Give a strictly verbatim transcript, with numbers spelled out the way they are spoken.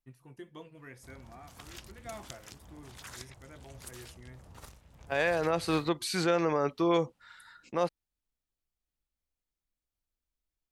A gente ficou um tempão conversando lá. Foi, foi legal, cara. Gostoso. De vez em quando é bom sair assim, né? É, nossa, eu tô precisando, mano. Tô. Nossa.